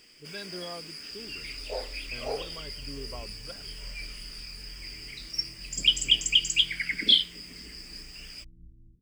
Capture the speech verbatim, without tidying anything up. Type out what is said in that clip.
But then there are the children, and what am I to do about them?